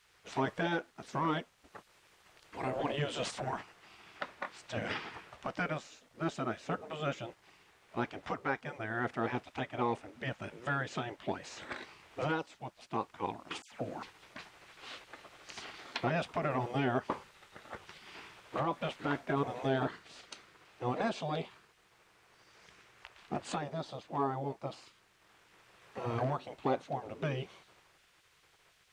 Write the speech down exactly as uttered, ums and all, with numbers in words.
Just like that. That's right. What I want to use this for is to put that as, this in a certain position I can put back in there after I have to take it off and be at the very same place. That's what the stop collar is for. I just put it on there, drop this back down in there. Now initially, let's say this is where I want this uh, working platform to be.